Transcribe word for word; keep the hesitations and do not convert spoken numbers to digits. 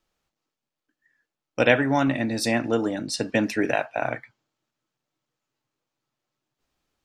But everyone and his Aunt Lillian's had been through that bag.